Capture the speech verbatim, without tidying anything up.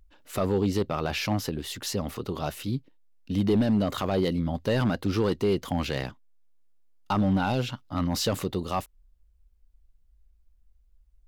Favorisé par la chance et le succès en photographie, l'idée même d'un travail alimentaire m'a toujours été étrangère. À mon âge, un ancien photographe